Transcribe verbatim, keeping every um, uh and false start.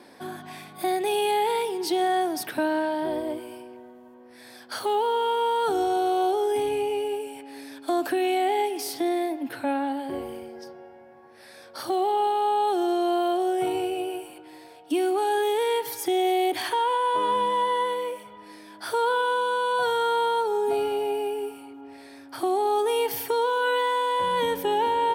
And the angels cry, holy, all creation cries, holy, you are lifted high, holy, holy forever.